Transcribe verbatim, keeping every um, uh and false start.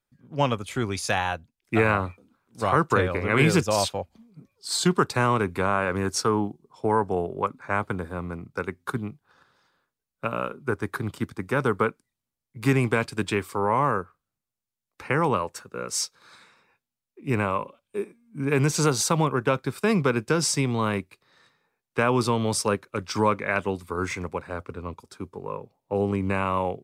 one of the truly sad. Yeah, uh, it's heartbreaking. It I mean, really he's a awful, super talented guy. I mean, it's so horrible what happened to him, and that it couldn't, uh, that they couldn't keep it together. But getting back to the Jay Farrar parallel to this, you know, and this is a somewhat reductive thing, but it does seem like that was almost like a drug-addled version of what happened in Uncle Tupelo. Only now